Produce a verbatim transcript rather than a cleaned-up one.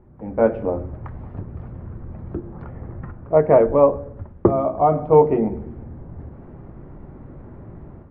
in Bachelor. Okay, well, uh, I'm talking